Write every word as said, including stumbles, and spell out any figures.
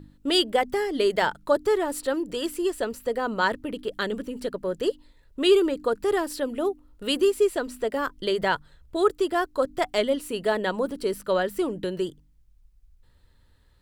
మీ గత లేదా కొత్త రాష్ట్రం దేశీయ సంస్థగా మార్పిడికి అనుమతించకపోతే, మీరు మీ కొత్త రాష్ట్రంలో విదేశీ సంస్థగా లేదా పూర్తిగా కొత్త ఎల్ఎల్సీగా నమోదు చేసుకోవాల్సి ఉంటుంది.